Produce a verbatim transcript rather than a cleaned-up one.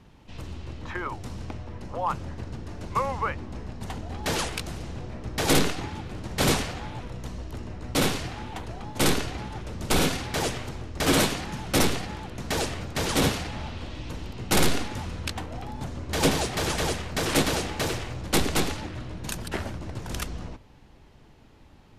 two, one, move it!